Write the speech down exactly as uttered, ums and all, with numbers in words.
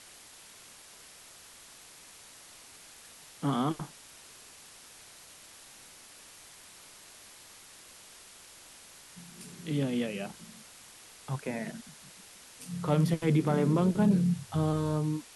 Heeh. Iya iya iya. Oke. Kalau misalnya di Palembang kan, em,